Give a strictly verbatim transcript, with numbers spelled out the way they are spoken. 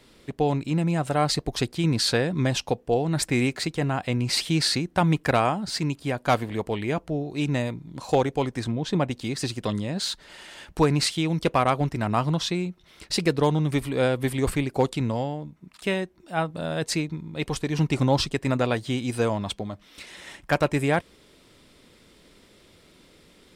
Λοιπόν, είναι μια δράση που ξεκίνησε με σκοπό να στηρίξει και να ενισχύσει τα μικρά συνοικιακά βιβλιοπωλεία που είναι χώροι πολιτισμού σημαντικοί στις γειτονιές, που ενισχύουν και παράγουν την ανάγνωση, συγκεντρώνουν βιβλιοφιλικό κοινό και έτσι υποστηρίζουν τη γνώση και την ανταλλαγή ιδεών, ας πούμε. Κατά τη διάρκεια